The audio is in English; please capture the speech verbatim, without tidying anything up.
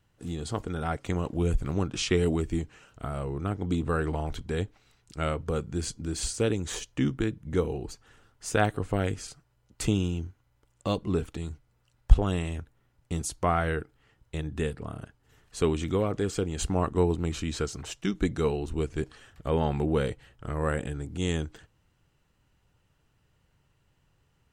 you know, something that I came up with and I wanted to share with you. Uh, we're not going to be very long today, uh, but this, this setting stupid goals, sacrifice, team, uplifting, plan, inspired, and deadline. So as you go out there setting your smart goals, make sure you set some stupid goals with it along the way. All right. And again,